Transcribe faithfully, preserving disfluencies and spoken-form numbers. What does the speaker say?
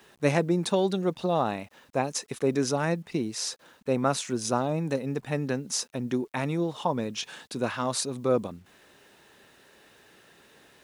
They had been told in reply that, if they desired peace, they must resign their independence and do annual homage to the House of Bourbon.